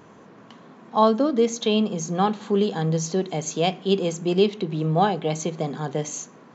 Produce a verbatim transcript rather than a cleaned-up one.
Although this strain is not fully understood as yet, it is believed to be more aggressive than others.